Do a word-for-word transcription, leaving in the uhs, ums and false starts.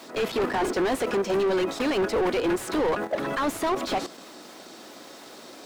If your customers are continually queuing to order in store, our self-check